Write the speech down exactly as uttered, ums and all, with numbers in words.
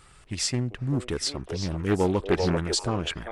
He seemed moved at something, and Mabel looked at him in astonishment.